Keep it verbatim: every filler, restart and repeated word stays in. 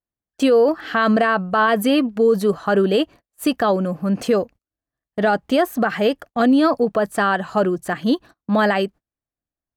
त्यो हाम्रा बाजे बोजूहरूले सिकाउनुहुन्थ्यो र त्यसबाहेक अन्य उपचारहरू चाहिँ मलाई